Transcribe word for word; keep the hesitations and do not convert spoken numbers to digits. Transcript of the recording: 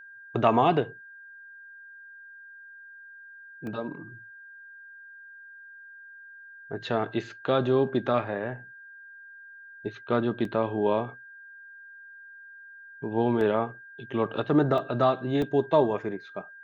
दामाद। दम अच्छा, इसका जो पिता है, इसका जो पिता हुआ वो मेरा इकलौता। अच्छा मैं दा, दा, ये पोता हुआ फिर इसका।